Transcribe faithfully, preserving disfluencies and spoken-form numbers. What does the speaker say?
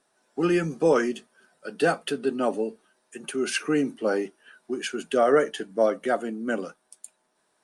William Boyd adapted the novel into a screenplay which was directed by Gavin Miller.